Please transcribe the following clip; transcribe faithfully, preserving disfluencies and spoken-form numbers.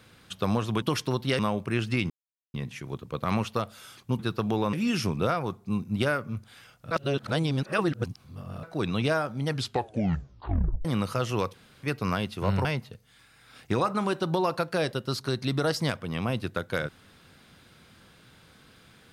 Что, может быть, то, что вот я на упреждение чего-то, потому что, ну, это было, вижу, да, вот я, такой, но я, меня беспокоит, не нахожу ответа на эти вопросы, mm. И ладно бы это была какая-то, так сказать, либерасня, понимаете, такая.